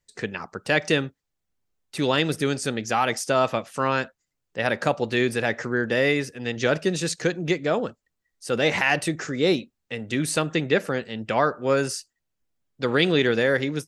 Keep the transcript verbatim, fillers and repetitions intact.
could not protect him. Tulane was doing some exotic stuff up front. They had a couple dudes that had career days, and then Judkins just couldn't get going. So they had to create and do something different, and Dart was the ringleader there. He was